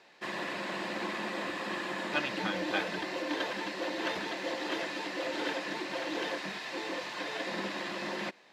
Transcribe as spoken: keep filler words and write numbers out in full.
honeycomb pattern.